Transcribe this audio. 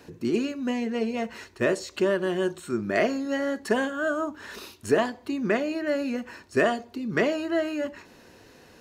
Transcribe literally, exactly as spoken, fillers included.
Di meileye tezkere tmeileta Zati meileye, zati meileye